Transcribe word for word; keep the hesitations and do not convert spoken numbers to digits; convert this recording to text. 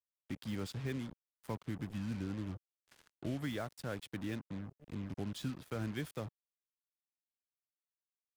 begiver sig hen i for at købe hvide ledninger. Ove jagter ekspedienten en rum tid, før han vifter